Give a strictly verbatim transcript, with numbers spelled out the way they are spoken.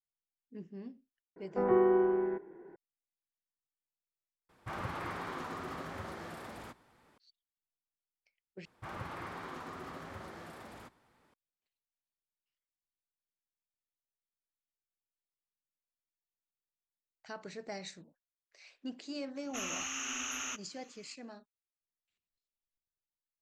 嗯哼，对的。不是。它不是袋鼠。你可以问我，你需要提示吗？